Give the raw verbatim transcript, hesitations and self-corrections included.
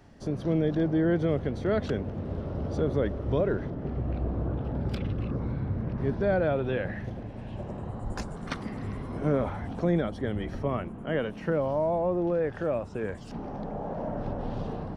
since when they did the original construction. Stuff's like butter. Get that out of there. Ugh, cleanup's gonna be fun. I gotta trail all the way across here.